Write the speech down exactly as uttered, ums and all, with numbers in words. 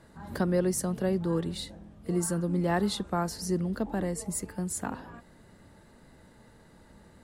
Camelos são traidores. Eles andam milhares de passos e nunca parecem se cansar.